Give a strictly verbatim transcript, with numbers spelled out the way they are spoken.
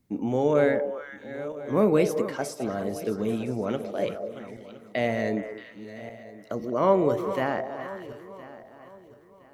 more more ways to customize the way you want to play. And along with that,